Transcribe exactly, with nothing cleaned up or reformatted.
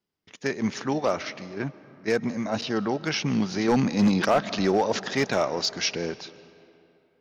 Objekte im Flora-Stil werden im Archäologischen Museum in Iraklio auf Kreta ausgestellt.